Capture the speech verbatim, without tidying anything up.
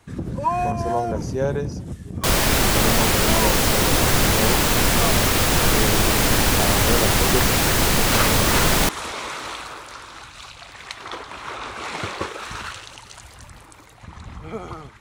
conocemos glaciares,